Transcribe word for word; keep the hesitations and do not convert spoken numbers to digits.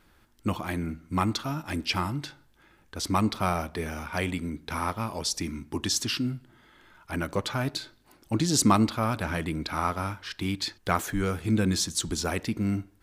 noch ein Mantra, ein Chant, das Mantra der heiligen Tara aus dem Buddhistischen, einer Gottheit. Und dieses Mantra der heiligen Tara steht dafür, Hindernisse zu beseitigen,